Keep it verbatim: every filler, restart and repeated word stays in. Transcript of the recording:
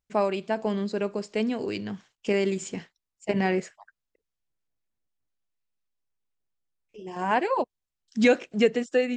favorita con un suero costeño, uy, no, qué delicia cenar eso. Claro, yo, yo te estoy